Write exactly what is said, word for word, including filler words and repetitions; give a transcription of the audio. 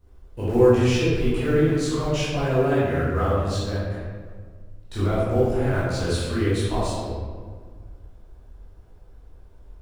Aboard his ship he carried his crotch by a lanyard round his neck, to have both hands as free as possible.